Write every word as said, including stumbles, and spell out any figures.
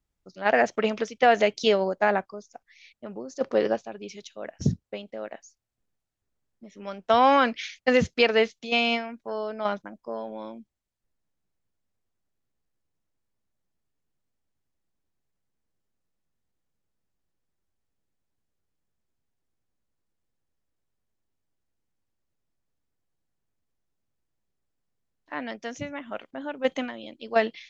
pues, largas. Por ejemplo, si te vas de aquí de Bogotá a la costa en bus, te puedes gastar dieciocho horas, veinte horas. Es un montón. Entonces pierdes tiempo, no vas tan cómodo. Ah, no, entonces mejor, mejor vete en avión. Igual.